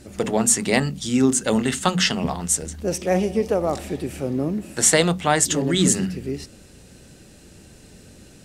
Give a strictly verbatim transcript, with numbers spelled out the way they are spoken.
But once again, yields only functional answers. Das Gleiche gilt aber auch für die Vernunft. The same applies to reason.